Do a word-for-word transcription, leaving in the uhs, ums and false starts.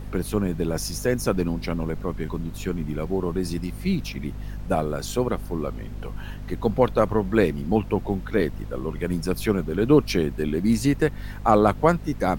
Persone dell'assistenza denunciano le proprie condizioni di lavoro rese difficili dal sovraffollamento, che comporta problemi molto concreti, dall'organizzazione delle docce e delle visite alla quantità